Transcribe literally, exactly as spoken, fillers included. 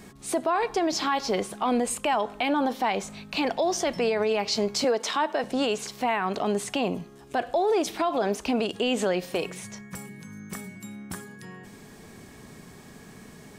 Seborrheic dermatitis on the scalp and on the face can also be a reaction to a type of yeast found on the skin. But all these problems can be easily fixed.